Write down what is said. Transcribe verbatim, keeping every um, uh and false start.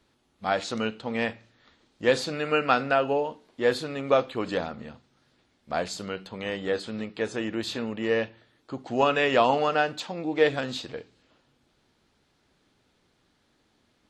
말씀을 통해 예수님을 만나고 예수님과 교제하며 말씀을 통해 예수님께서 이루신 우리의 그 구원의 영원한 천국의 현실을